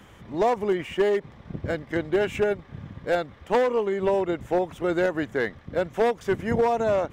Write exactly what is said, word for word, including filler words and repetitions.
lovely shape and condition, and totally loaded, folks, with everything. And folks, if you want to